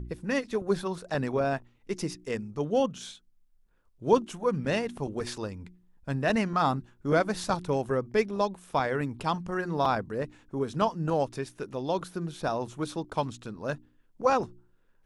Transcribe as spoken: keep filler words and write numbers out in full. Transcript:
If nature whistles anywhere, it is in the woods. Woods were made for whistling, and any man who ever sat over a big log fire in camp or in library who has not noticed that the logs themselves whistle constantly, well,